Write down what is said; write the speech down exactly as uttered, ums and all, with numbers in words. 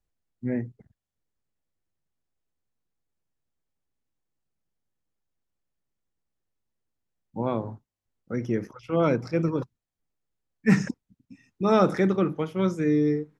Oui. Waouh. Ok, franchement, euh, très drôle. Non, très drôle. Franchement, c'est.